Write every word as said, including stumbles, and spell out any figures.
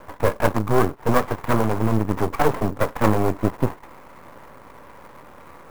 but as a group. So not just coming as an individual patient, but coming with your